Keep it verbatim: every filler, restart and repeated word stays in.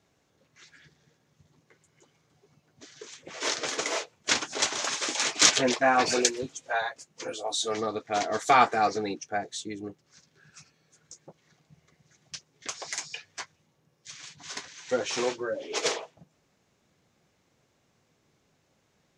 ten thousand in each pack. There's also another pack, or five thousand each pack, excuse me. Professional grade.